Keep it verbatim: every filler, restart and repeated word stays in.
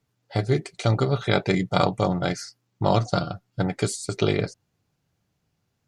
Hefyd llongyfarchiadau i bawb a wnaeth mor dda yn y gystadleuaeth